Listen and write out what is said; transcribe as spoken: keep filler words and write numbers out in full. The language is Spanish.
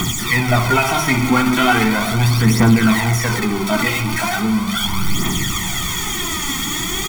En la plaza se encuentra la Delegación Especial de la Agencia Tributaria en Cataluña.